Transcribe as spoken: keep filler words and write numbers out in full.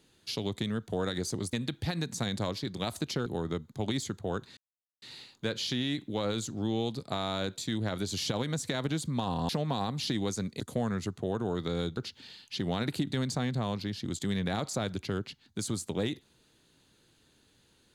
looking report, I guess it was independent Scientology, had left the church, or the police report, that she was ruled uh, to have, this is Shelley Miscavige's mom, mom. She was in the coroner's report, or the church. She wanted to keep doing Scientology. She was doing it outside the church. This was the late